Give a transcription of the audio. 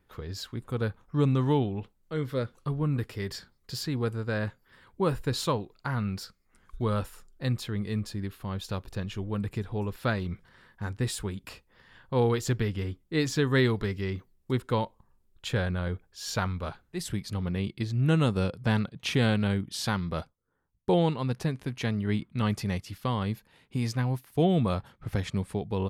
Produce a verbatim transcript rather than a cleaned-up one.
quiz, we've got to run the rule over a wonder kid to see whether they're worth their salt and worth entering into the five-star potential Wonder Kid Hall of Fame. And this week, oh, it's a biggie. It's a real biggie. We've got Cherno Samba. This week's nominee is none other than Cherno Samba. Born on the tenth of January nineteen eighty-five, he is now a former professional footballer